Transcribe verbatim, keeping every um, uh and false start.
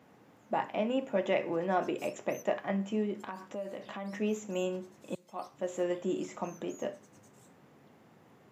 but any project would not be expected until after the country's main import facility is completed.